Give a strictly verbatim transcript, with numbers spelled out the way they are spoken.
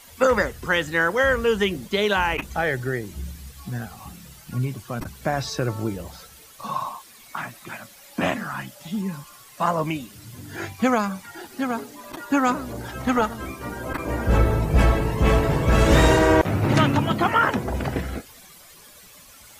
Move it, prisoner. We're losing daylight. I agree. Now, we need to find a fast set of wheels. Oh, I've got a better idea. Follow me. Hurrah, hurrah, hurrah, hurrah. Come on, come on, come on!